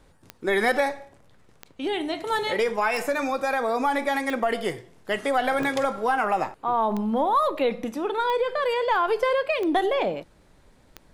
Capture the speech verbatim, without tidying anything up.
എഴുന്നേറ്റേ എടി വയസ്സിന് മൂത്തവരെ ബഹുമാനിക്കാണെങ്കിലും പഠിക്ക്. കെട്ടി വല്ലവനും കൂടെ പോവാനുള്ളതാ. അമ്മോ കെട്ടിച്ചു വിടുന്ന കാര്യമൊക്കെ അറിയാലോ. ആ വിചാരമൊക്കെ ഉണ്ടല്ലേ?